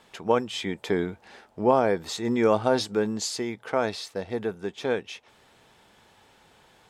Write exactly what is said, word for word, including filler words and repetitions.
wants you to. Wives, in your husbands, see Christ, the head of the church.